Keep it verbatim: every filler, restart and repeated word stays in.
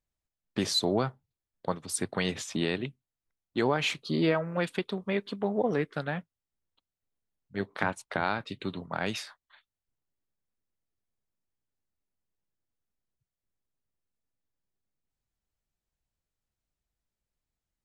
pessoa quando você conhece ele. E eu acho que é um efeito meio que borboleta, né? Meio cascata e tudo mais.